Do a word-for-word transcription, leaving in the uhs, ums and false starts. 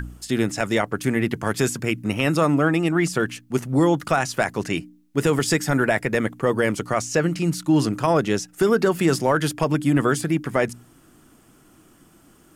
Students have the opportunity to participate in hands-on learning and research with world-class faculty. With over six hundred academic programs across seventeen schools and colleges, Philadelphia's largest public university provides